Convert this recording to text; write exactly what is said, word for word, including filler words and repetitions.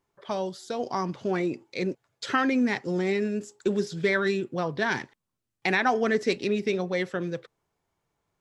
post, so on point, and turning that lens, it was very well done. And I don't want to take anything away from the